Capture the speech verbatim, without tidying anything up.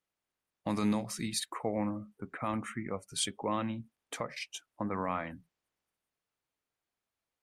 On the northeast corner the country of the Sequani touched on the Rhine.